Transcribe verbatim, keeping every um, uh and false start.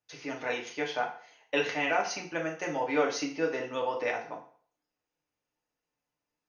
Posición religiosa, el general simplemente movió el sitio del nuevo teatro.